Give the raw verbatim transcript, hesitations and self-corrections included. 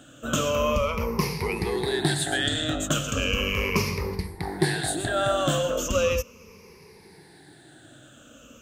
Nor where loneliness fades to pain. There's no place.